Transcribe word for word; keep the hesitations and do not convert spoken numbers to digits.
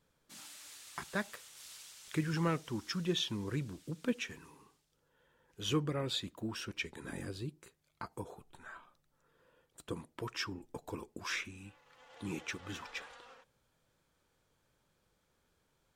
A tak, keď už mal tú čudesnú rybu upečenú, zobral si kúsoček na jazyk a ochutnal. V tom počul okolo uší niečo bzučať.